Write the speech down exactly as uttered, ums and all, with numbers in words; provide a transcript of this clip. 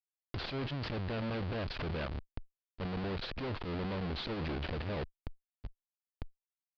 The surgeons had done their best for them, and the more skillful among the soldiers had helped.